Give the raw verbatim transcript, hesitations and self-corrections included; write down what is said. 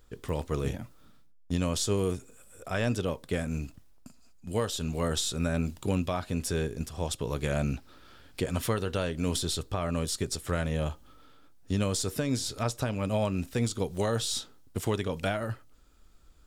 it properly. Yeah. You know, so I ended up getting worse and worse, and then going back into, into hospital again, getting a further diagnosis of paranoid schizophrenia. You know, so things, as time went on, things got worse before they got better.